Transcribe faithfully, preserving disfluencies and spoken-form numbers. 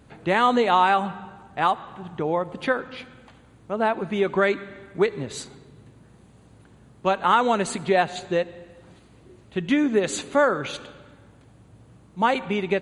down the aisle, out the door of the church. Well, that would be a great witness. But I want to suggest that to do this first might be to get